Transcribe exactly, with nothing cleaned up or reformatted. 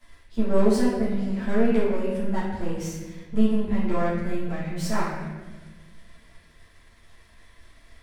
He rose up and he hurried away from that place, leaving Pandora playing by herself.